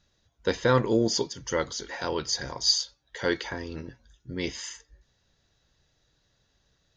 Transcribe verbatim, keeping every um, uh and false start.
They found all sorts of drugs at Howard's house: cocaine, meth.